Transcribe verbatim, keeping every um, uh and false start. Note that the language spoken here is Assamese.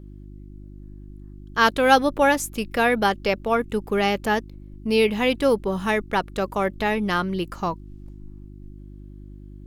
আঁতৰাব পৰা ষ্টিকাৰ বা টেপৰ টুকুৰা এটাত নিৰ্ধাৰিত উপহাৰ প্ৰাপ্তকৰ্তাৰ নাম লিখক।